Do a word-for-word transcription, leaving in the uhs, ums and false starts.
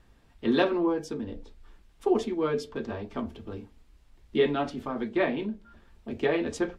eleven words a minute, forty words per day comfortably. The N ninety-five again, again a typical